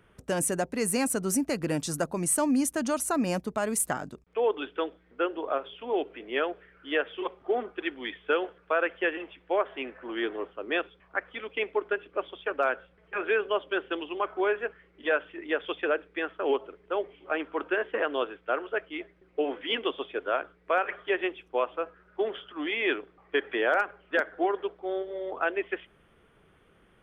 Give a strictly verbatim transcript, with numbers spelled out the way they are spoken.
A importância da presença dos integrantes da Comissão Mista de Orçamento para o Estado. Todos estão dando a sua opinião e a sua contribuição para que a gente possa incluir no orçamento aquilo que é importante para a sociedade. Às vezes nós pensamos uma coisa e a, e a sociedade pensa outra. Então, a importância é nós estarmos aqui, ouvindo a sociedade, para que a gente possa construir o P P A de acordo com a necessidade